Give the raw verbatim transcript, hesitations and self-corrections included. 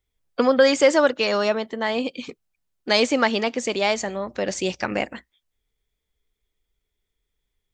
el mundo dice eso porque obviamente nadie, nadie se imagina que sería esa, ¿no? Pero sí es Canberra.